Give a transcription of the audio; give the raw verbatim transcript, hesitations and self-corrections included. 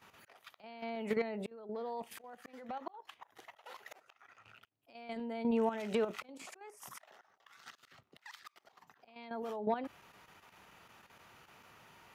And you're going to do a little four finger bubble. And then you want to do a pinch twist. And a little one.